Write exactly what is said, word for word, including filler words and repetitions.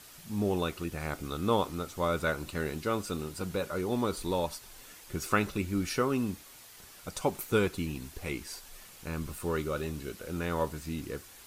more likely to happen than not, and that's why I was out in Kerryon Johnson, and it's a bet I almost lost, because frankly he was showing a top thirteen pace um, before he got injured, and now obviously if